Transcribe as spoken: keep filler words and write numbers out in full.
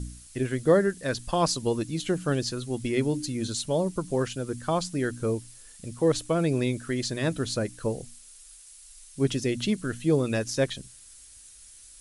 It is regarded as possible that Eastern furnaces will be able to use a smaller proportion of the costlier coke and correspondingly increase in anthracite coal, which is a cheaper fuel in that section.